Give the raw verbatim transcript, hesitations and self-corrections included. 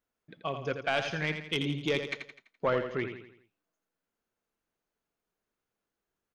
of the passionate elegiac poetry.